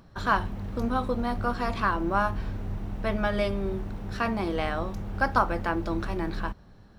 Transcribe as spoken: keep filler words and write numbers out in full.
ค่ะคุณพ่อคุณแม่ก็แค่ถามว่าเป็นมะเร็งขั้นไหนแล้วก็ตอบไปตามตรงแค่นั้นค่ะ